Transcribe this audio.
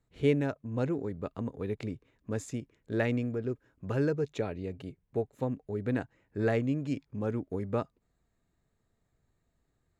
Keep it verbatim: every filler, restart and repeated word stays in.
ꯍꯦꯟꯅ ꯃꯔꯨꯑꯣꯏꯕ ꯑꯃ ꯑꯣꯏꯔꯛꯂꯤ꯫ ꯃꯁꯤ ꯂꯥꯏꯅꯤꯡꯕ ꯂꯨꯞ ꯚꯜꯂꯚꯆꯥꯔ꯭ꯌꯒꯤ ꯄꯣꯛꯐꯝ ꯑꯣꯏꯕꯅ ꯂꯥꯏꯅꯤꯡꯒꯤ ꯃꯔꯨꯑꯣꯏꯕ